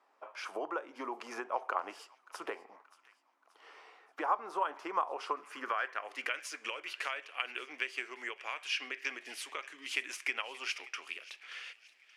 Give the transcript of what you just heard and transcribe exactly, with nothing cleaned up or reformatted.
Schwurbler-Ideologie sind auch gar nicht zu denken. Wir haben so ein Thema auch schon viel weiter. Auch die ganze Gläubigkeit an irgendwelche homöopathischen Mittel mit den Zuckerkügelchen ist genauso strukturiert.